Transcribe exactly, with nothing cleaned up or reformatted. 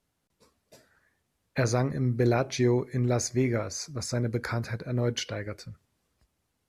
Er sang im Bellagio in Las Vegas, was seine Bekanntheit erneut steigerte.